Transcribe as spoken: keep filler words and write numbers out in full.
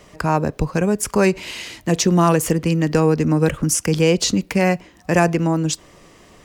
kave po Hrvatskoj. Znači u male sredine dovodimo vrhunske liječnike, radimo ono što